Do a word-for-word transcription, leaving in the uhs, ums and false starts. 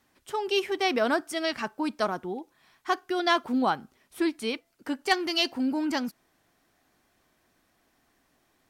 총기 휴대 면허증을 갖고 있더라도 학교나 공원, 술집, 극장 등의 공공장소